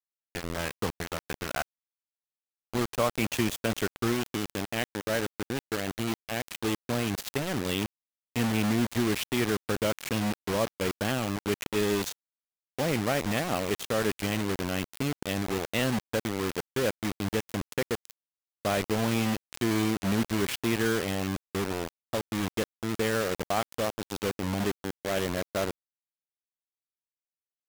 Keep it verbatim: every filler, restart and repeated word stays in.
and uh, still lives up into that. We're talking to Spencer Cruz, who's an actor, writer, producer, and he's actually playing Stanley in the New Jewish Theater production Broadway Bound, which is playing right now. It started January the nineteenth and will end February the fifth. You can get some tickets by going to New Jewish Theater, and they will help you get through there. Or the box office is open Monday through Friday, and that's out of